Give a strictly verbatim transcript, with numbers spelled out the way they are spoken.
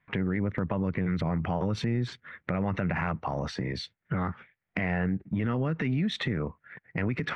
to agree with Republicans on policies, but I want them to have policies. Uh, and you know what? They used to. And we could